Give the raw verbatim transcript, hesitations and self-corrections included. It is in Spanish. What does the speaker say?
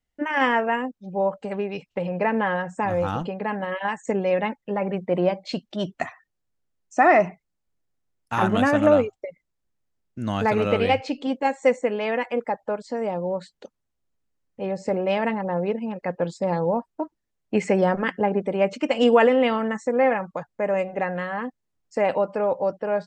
Nada, vos que viviste en Granada, sabes Ajá. que en Granada celebran la gritería chiquita, ¿sabes? Ah, no, ¿Alguna esa vez no lo la. viste? No, La esa no la vi. gritería chiquita se celebra el catorce de agosto. Ellos celebran a la Virgen el catorce de agosto y se llama la gritería chiquita. Igual en León la celebran, pues, pero en Granada, o sea, otro, otro